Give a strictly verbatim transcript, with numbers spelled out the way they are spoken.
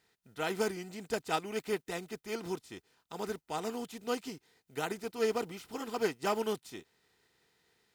Driver ইঞ্জিনটা চালু রেখে ট্যাঙ্কে তেল ভরছে। আমাদের পালানো উচিত নয় কি? গাড়িতে তো এবার বিস্ফোরণ হবে যা মনে হচ্ছে।